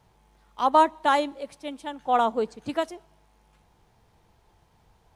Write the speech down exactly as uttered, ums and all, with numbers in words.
আবার time extension করা হয়েছে, ঠিক আছে।